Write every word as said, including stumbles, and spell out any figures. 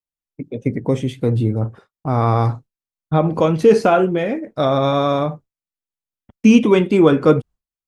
ठीक है ठीक है, कोशिश कीजिएगा। आ, हम कौन से साल में टी ट्वेंटी वर्ल्ड कप